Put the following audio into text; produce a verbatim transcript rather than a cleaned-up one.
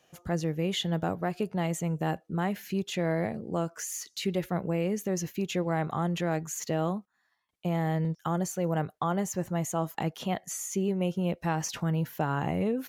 preservation, about recognizing that my future looks two different ways. There's a future where I'm on drugs still. And honestly, when I'm honest with myself, I can't see making it past twenty-five.